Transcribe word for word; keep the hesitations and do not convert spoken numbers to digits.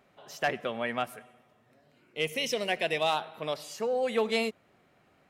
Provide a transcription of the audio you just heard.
したいと思います。えー、聖書の中ではこの小預言